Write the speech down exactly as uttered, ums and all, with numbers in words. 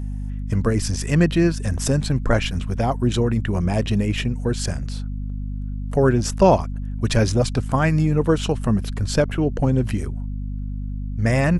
embraces images and sense impressions without resorting to imagination or sense. For it is thought which has thus defined the universal from its conceptual point of view. Man